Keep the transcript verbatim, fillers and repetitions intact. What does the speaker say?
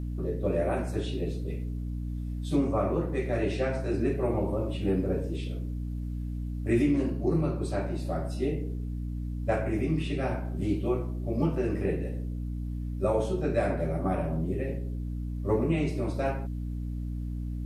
de toleranță și respect. Sunt valori pe care și astăzi le promovăm și le îmbrățișăm. Privim în urmă cu satisfacție, dar privim și la viitor cu multă încredere. La o sută de ani de la Marea Unire, România este un stat